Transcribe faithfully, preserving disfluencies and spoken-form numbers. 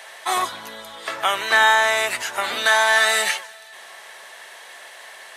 All night, all night.